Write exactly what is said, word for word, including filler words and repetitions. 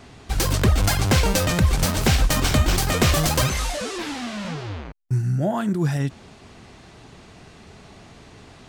Moin, du Held.